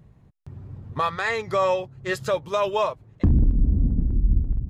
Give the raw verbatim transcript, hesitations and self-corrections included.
My main goal is to blow up.